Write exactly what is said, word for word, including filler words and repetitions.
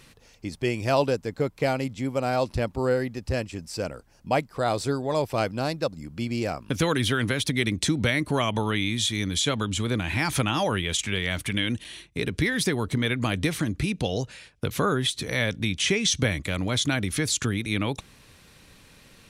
He's being held at the Cook County Juvenile Temporary Detention Center. Mike Krauser, one oh five point nine W B B M. Authorities are investigating two bank robberies in the suburbs within a half an hour yesterday afternoon. It appears they were committed by different people. The first at the Chase Bank on West ninety-fifth Street in Oakland.